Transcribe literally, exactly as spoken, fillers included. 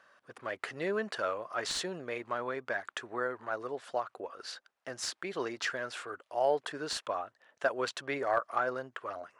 With my canoe in tow, I soon made my way back to where my little flock was, and speedily transferred all to the spot that was to be our island dwelling.